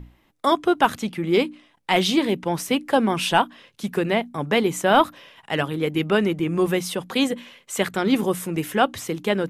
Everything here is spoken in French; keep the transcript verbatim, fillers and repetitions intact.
Un peu particulier, agir et penser comme un chat qui connaît un bel essor. Alors il y a des bonnes et des mauvaises surprises. Certains livres font des flops, c'est le cas notamment